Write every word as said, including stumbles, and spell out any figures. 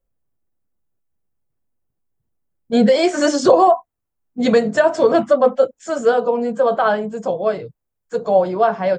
你的意思是说，你们家除了这么的四十二公斤这么大的一只宠物以这狗以外，还有